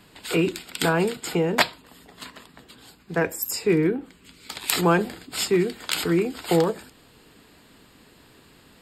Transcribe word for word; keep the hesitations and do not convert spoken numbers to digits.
eight, nine, ten. That's two. One, two, three, four,